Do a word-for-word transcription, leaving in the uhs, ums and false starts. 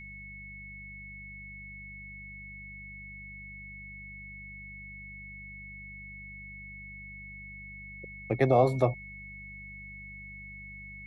فكده قصدك